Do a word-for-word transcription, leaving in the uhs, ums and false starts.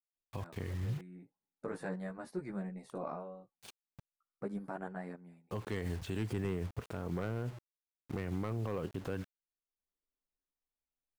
Nah, Oke. kalau dari perusahaannya Mas tuh gimana nih soal penyimpanan ayamnya ini? Oke, jadi gini, pertama memang kalau kita